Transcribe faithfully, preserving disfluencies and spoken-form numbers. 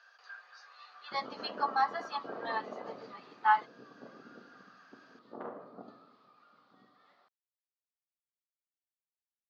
Identifico más de cien nuevas especies vegetales.